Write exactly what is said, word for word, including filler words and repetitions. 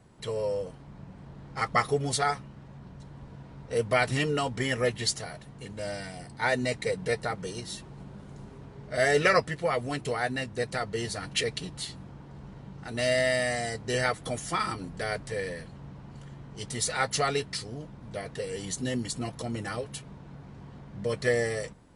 to Akpaku Musa about him not being registered in the I N E C database. Uh, a lot of people have went to I N E C database and check it, and uh, they have confirmed that uh, it is actually true that uh, his name is not coming out. But uh,